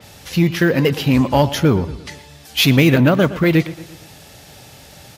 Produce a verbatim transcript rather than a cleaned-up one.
future, and it came all true. She made another prediction.